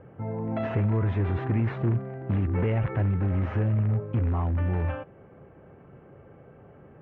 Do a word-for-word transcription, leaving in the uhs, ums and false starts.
Senhor Jesus Cristo, liberta-me do desânimo e mau humor.